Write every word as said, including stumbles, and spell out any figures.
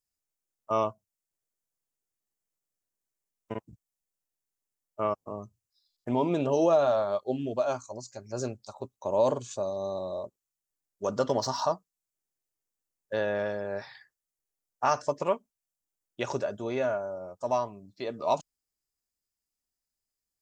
اه. مم. اه اه. المهم ان هو امه بقى خلاص كانت لازم تاخد قرار، فودته مصحة. آه، قعد فترة ياخد أدوية. طبعا في